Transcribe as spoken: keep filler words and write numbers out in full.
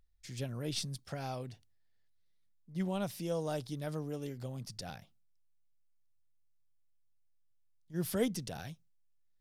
Your generation's proud. You want to feel like you never really are going to die. You're afraid to die.